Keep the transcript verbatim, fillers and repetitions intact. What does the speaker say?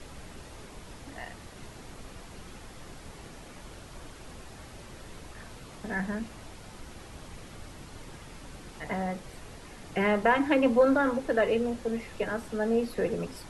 Aha, evet. Ee, ben hani bundan bu kadar emin konuşurken aslında neyi söylemek istiyorum?